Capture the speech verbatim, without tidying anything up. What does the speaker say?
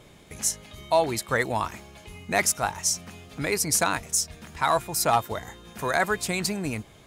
Always great wine. Next Class. Amazing science. Powerful software. Forever changing the